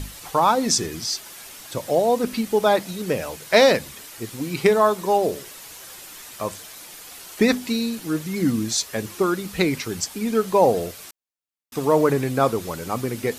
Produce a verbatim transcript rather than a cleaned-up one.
prizes to all the people that emailed. And if we hit our goal of fifty reviews and thirty patrons, either goal, throw in another one. And I'm going to get